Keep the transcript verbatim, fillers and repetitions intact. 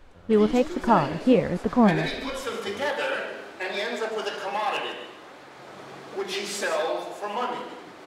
We will take the car here at the corner. And then he puts them together, and he ends up with a commodity, which he sells for money.